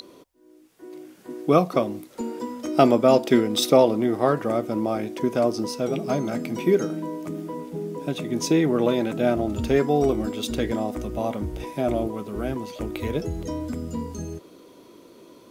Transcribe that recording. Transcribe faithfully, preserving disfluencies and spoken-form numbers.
Welcome. I'm about to install a new hard drive on my two thousand seven iMac computer. As you can see, we're laying it down on the table and we're just taking off the bottom panel where the RAM is located.